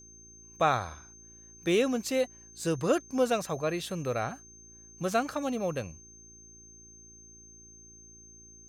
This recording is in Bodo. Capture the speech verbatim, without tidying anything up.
बा! बेयो मोनसे जोबोद मोजां सावगारि सुन्दरा। मोजां खामानि मावदों।